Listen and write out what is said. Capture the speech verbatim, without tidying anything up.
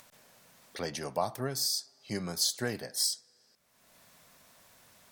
Plagiobothrus humistratus.